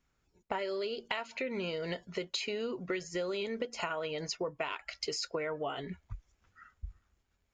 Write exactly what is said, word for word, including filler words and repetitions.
By late afternoon, the two Brazilian battalions were back to square one.